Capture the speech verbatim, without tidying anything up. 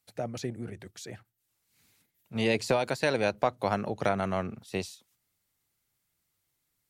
tämmöisiin yrityksiin. Niin eikö se ole aika selviä, että pakkohan Ukrainan on siis